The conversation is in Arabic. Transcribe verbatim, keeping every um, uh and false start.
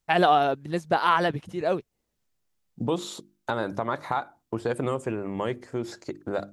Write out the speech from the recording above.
اعلى بنسبه اعلى بكتير قوي. بص، انا انت معاك حق، وشايف ان هو في المايكرو سكيل لا،